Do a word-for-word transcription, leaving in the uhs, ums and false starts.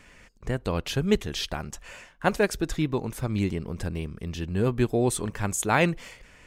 Der deutsche Mittelstand. Handwerksbetriebe und Familienunternehmen, Ingenieurbüros und Kanzleien,